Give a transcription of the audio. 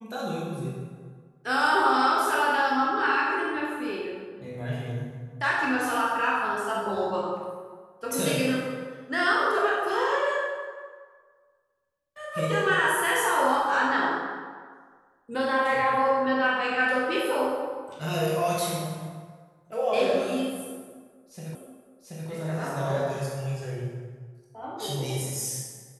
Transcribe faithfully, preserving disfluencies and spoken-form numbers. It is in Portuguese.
computador, inclusive. Aham, o celular dela é uma máquina, meu filho. Eu imagino. Tá aqui meu celular travando essa bomba. Tô conseguindo. Não, não tô. Para! Não tenho mais acesso ao. ó- Ah, não. Meu navegador, meu navegador pifou. Ah, é ótimo. É óbvio, né? Eles. Você vê, você vê coisa Deixa eu nesses falar. navegadores ruins aí. Cala a boca. Chineses.